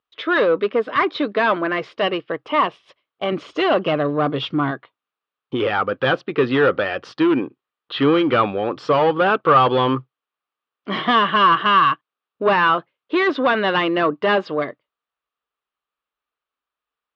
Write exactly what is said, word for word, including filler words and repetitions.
True, because I chew gum when I study for tests and still get a rubbish mark. Yeah, but that's because you're a bad student. Chewing gum won't solve that problem. Ha ha ha. Well, here's one that I know does work.